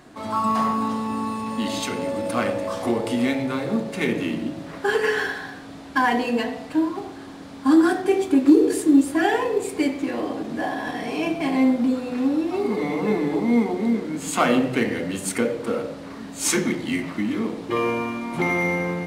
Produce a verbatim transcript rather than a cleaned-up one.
一緒に歌えてご機嫌だよ、テディ。あら、ありがとう。上がってきてギブスにサインしてちょうだい、ヘンリー。うんうん、サインペンが見つかったらすぐに行くよ。